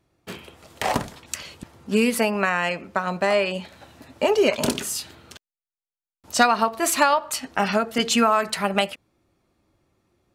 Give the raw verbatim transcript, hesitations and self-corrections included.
using my Bombay India inks. So I hope this helped. I hope that you all try to make